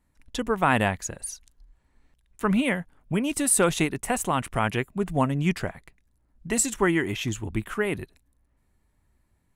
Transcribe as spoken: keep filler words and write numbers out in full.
to provide access. From here, we need to associate a test launch project with one in U TRAC. This is where your issues will be created.